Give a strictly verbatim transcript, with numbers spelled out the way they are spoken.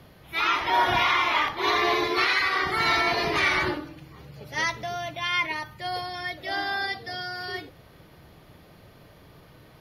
Satu darab enam enam. Satu darab tujuh tujuh.